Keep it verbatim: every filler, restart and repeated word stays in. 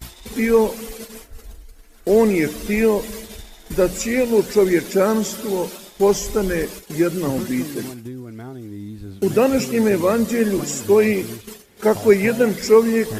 htio, on je htio da cijelo čovječanstvo postane jedna obitelj. U današnjem evanđelju stoji kako je jedan čovjek